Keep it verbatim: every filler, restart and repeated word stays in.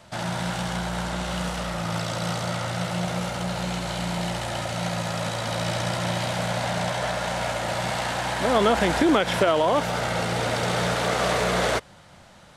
Well, nothing too much fell off.